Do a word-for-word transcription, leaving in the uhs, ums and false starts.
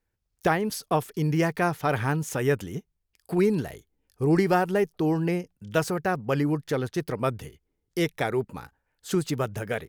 Times of इन्डियाका Farhan सैयदले क्विइनलाई रूढिवादलाई तोड्ने दसवटा Bollywood चलचित्रमध्ये एकका रूपमा सूचीबद्ध गरे।